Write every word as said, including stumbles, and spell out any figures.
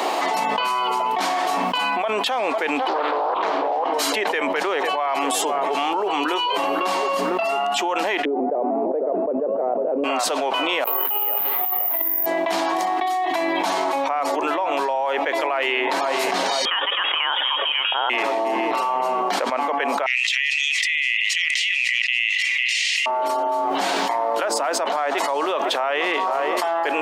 มันช่างเป็นตัวโน้ตที่เต็มไปด้วยความสุขุมลุ่มลึกชวนให้ดื่มด่ำไปกับบรรยากาศอันสงบเงียบพาคุณล่องลอยไปไกลแต่มันก็เป็นการใช้และสายสะพายที่เขาเลือกใช้เป็น